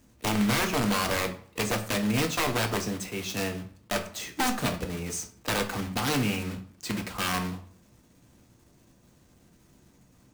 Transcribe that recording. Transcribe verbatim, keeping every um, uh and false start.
A merger model is a financial representation of two companies that are combining to become